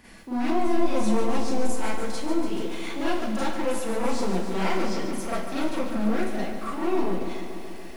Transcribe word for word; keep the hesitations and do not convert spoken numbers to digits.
Monism is religion's opportunity, not the Bucharest religion of managers, but anthropomorphic, crude.